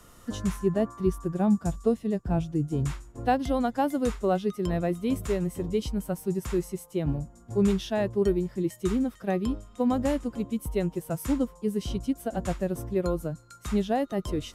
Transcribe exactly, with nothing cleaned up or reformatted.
съедать триста грамм картофеля каждый день. Также он оказывает положительное воздействие на сердечно-сосудистую систему, уменьшает уровень холестерина в крови, помогает укрепить стенки сосудов и защититься от атеросклероза, снижает отечность.